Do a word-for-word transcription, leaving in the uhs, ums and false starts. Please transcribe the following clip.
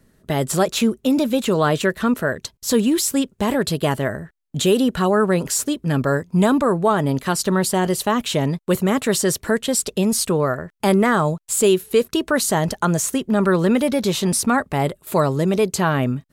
Beds let you individualize your comfort, so you sleep better together. J D Power ranks Sleep Number number one in customer satisfaction with mattresses purchased in-store. And now, save fifty percent on the Sleep Number Limited Edition Smart Bed for a limited time.